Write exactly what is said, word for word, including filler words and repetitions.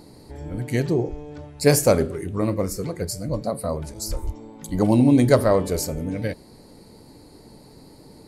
కేతు చేస్తాడు ఇప్పుడు ఇప్పుడున్న పరిస్థితుల్లో ఖచ్చితంగా కొంత ఫేవర్ చేస్తాడు. ఇక ముందు ముందు ఇంకా ఫేవర్ చేస్తాడు. ఎందుకంటే